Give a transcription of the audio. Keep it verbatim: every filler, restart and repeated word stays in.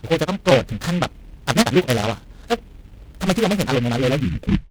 โอ้จะต้องโกรธถึงขั้นแบบตัดแม่ตัดลูกไปแล้วอ่ะทำไมที่เราไม่เห็นอารมณ์นั้นเลยแล้วหญิง